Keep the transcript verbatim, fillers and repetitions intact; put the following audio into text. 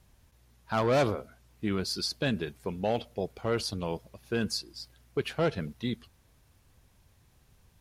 However, he was suspended for multiple personal offences, which hurt him deeply.